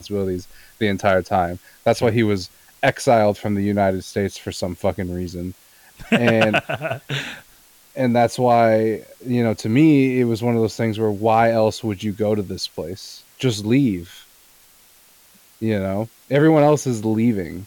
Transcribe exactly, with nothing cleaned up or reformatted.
responsibilities the entire time. That's why he was exiled from the United States for some fucking reason. And and that's why, you know, to me, it was one of those things where why else would you go to this place? Just leave. You know, everyone else is leaving.